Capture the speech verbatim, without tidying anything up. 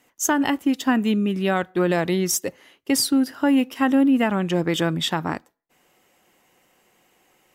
صنعتی چندین میلیارد دلاری است که سودهای کلانی در آنجا به جا می شود.